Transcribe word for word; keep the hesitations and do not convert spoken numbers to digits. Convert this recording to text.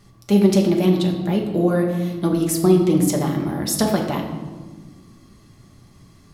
they've been taken advantage of, right? Or nobody explained things to them or stuff like that.